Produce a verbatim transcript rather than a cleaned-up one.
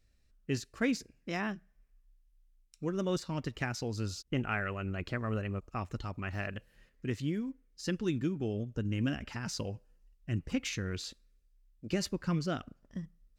is crazy. Yeah. One of the most haunted castles is in Ireland, and I can't remember the name off the top of my head. But if you simply Google the name of that castle and pictures, guess what comes up?